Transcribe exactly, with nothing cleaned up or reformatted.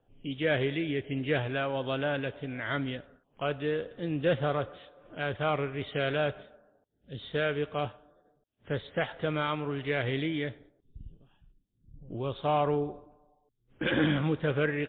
في جاهلية جهلة وضلالة عمياء. قد اندثرت آثار الرسالات السابقة فاستحكم أمر الجاهلية وصاروا متفرقين